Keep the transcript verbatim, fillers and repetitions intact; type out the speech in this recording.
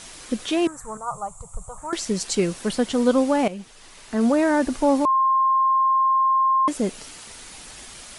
But James will not like to put the horses to for such a little way. And where are the poor horses? Is it?